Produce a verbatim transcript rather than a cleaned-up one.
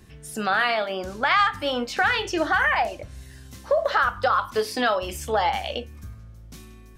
Smiling, laughing, trying to hide. Who hopped off the snowy sleigh?